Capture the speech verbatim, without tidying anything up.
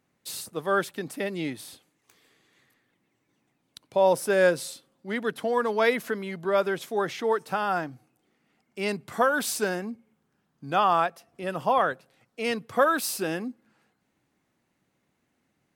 The verse continues. Paul says, "We were torn away from you, brothers, for a short time, in person, not in heart." In person,